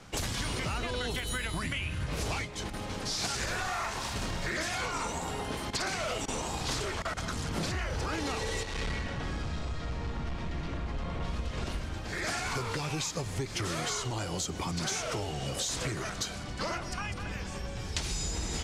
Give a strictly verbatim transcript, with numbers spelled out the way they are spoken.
You can never get rid of me! Fight! Bring up! The goddess of victory smiles upon the strong of spirit.